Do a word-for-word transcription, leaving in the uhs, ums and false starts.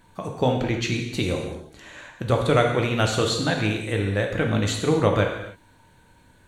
kompliċi tiegħu. Doktor Aquilina sostna li l-Prim Ministru Robert